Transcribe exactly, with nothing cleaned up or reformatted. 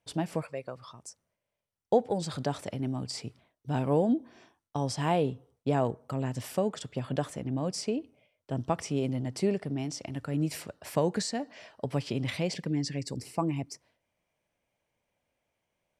volgens mij vorige week over gehad. Op onze gedachte en emotie. Waarom? Als hij jou kan laten focussen op jouw gedachte en emotie, dan pakt hij je in de natuurlijke mens en dan kan je niet focussen op wat je in de geestelijke mens reeds ontvangen hebt